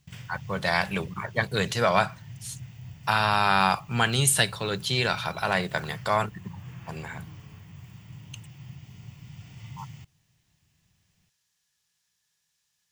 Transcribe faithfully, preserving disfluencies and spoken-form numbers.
Art for Dad หรือว่าอย่างอื่นที่แบบว่าอ่า Money Psychology เหรอครับอะไรแบบเนี้ยก็อันนะครับ